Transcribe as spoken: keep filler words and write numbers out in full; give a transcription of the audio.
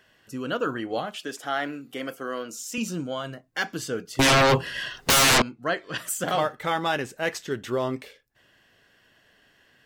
do another rewatch, this time Game of Thrones Season one, Episode two. Um, right, so... Car- Carmine is extra drunk.